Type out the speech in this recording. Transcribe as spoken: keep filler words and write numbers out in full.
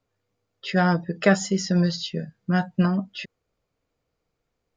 Tu as un peu cassé ce monsieur, maintenant tu...